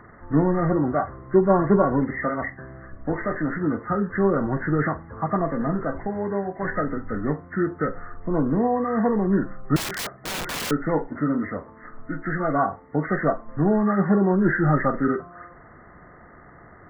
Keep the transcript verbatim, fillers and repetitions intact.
脳内ホルモンがドバードバー分泌されます。僕たちの日々の体調やモチベーション、はたまた何か行動を起こしたりといった欲求って、この脳内ホルモンにめちゃくちゃ影響を受けるんですよ。言ってしまえば、僕たちは脳内ホルモンに支配されている。